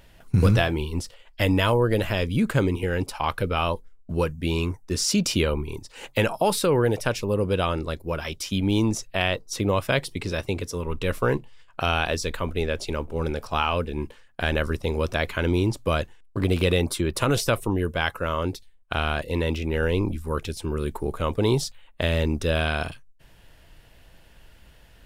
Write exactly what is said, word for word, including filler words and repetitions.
mm-hmm. what that means. And now we're going to have you come in here and talk about what being the C T O means. And also we're going to touch a little bit on like what I T means at SignalFX, because I think it's a little different uh, as a company that's, you know, born in the cloud and, and everything, what that kind of means. But we're going to get into a ton of stuff from your background uh, in engineering. You've worked at some really cool companies, and uh,